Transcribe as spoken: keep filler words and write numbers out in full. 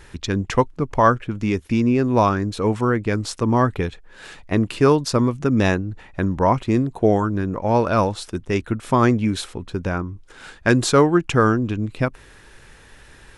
and took the part of the Athenian lines over against the market, and killed some of the men, and brought in corn and all else that they could find useful to them, and so returned and kept